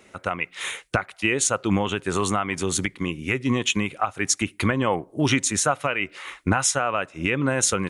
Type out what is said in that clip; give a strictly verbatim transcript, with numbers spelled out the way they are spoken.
Taktiež sa tu môžete zoznámiť so zvykmi jedinečných afrických kmeňov, užiť si safari, nasávať jemné slnečné